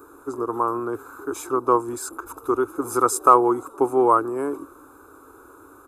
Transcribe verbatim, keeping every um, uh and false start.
z normalnych środowisk, w których wzrastało ich powołanie.